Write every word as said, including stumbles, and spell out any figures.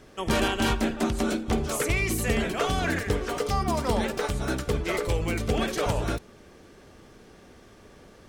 No fuera nada, el paso del Pucho. Sí, señor. ¿Cómo no? El paso del Pucho. Y como el Pucho.